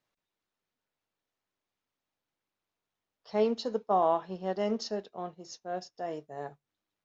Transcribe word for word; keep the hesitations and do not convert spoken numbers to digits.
Came to the bar he had entered on his first day there.